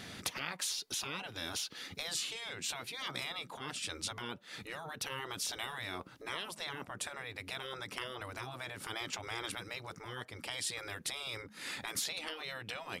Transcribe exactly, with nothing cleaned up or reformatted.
tax side of this is huge. So if you have any questions about your retirement scenario, now's the opportunity to get on the calendar with Elevated Financial Management, meet with Mark and Casey and their team, and see how you're doing.